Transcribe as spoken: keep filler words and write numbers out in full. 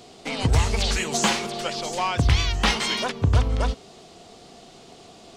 Specialized in music.